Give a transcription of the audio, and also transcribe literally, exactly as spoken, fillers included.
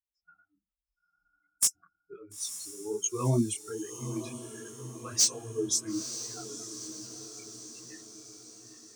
Um, uh, listen to the Lord as well, and just pray that He would bless all of those things that we have in our lives.